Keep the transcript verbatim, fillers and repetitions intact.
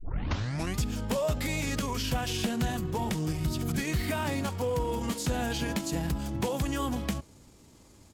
Мить, поки душа ще не болить, вдихай наповну це життя, бо в ньому